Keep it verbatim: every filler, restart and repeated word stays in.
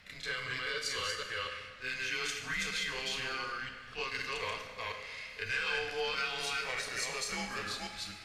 Down the bedside, yeah. Then just reinstall your plug and go up, and now all else is left over.